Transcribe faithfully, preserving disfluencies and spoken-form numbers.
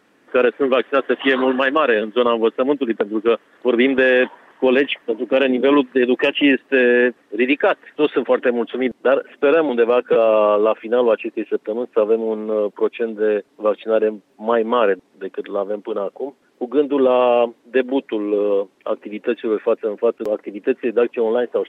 care sunt vaccinați să fie mult mai mare în zona învățământului, pentru că vorbim de colegi pentru care nivelul de educație este ridicat. Nu sunt foarte mulțumit, dar sperăm undeva ca la finalul acestei săptămâni să avem un procent de vaccinare mai mare decât l-avem până acum, cu gândul la debutul activităților față în față, activități de acție online sau